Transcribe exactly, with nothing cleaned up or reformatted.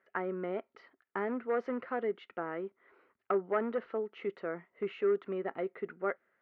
I met, and was encouraged by, a wonderful tutor who showed me that I could work